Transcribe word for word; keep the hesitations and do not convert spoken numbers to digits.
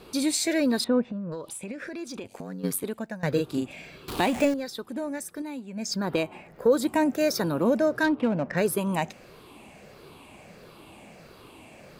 はちじゅっしゅるいの商品をセルフレジで購入することができ、売店や食堂が少ない夢洲で工事関係者の労働環境の改善が